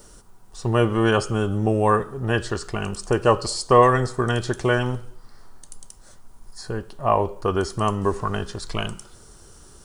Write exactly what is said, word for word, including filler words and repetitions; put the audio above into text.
So maybe we just need more nature's claims. Take out the stirrings for nature claim. Take out the dismember for nature's claim.